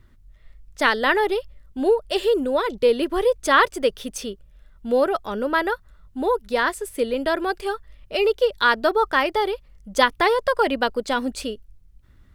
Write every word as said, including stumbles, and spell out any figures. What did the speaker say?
ଚାଲାଣରେ ମୁଁ ଏହି ନୂଆ ଡେଲିଭରି ଚାର୍ଜ ଦେଖିଛି। ମୋର ଅନୁମାନ, ମୋ ଗ୍ୟାସ୍ ସିଲିଣ୍ଡର୍ ମଧ୍ୟ ଏଣିକି ଆଦବ କାଏଦାରେ ଯାତାୟାତ କରିବାକୁ ଚାହୁଁଛି!